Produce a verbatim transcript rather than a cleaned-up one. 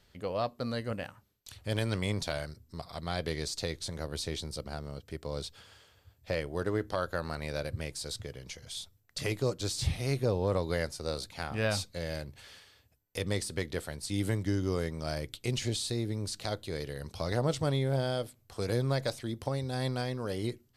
They go up and they go down. And in the meantime, my, my biggest takes and conversations I'm having with people is, hey, where do we park our money that it makes us good interest? Take a, just take a little glance at those accounts. Yeah. And it makes a big difference. Even Googling like interest savings calculator and plug how much money you have, put in like a three point nine nine rate,